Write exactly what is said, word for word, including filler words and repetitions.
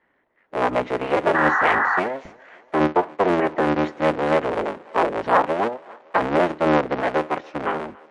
La majoria de llicències tampoc permeten distribuir-lo o usar-lo en més d'un ordinador personal.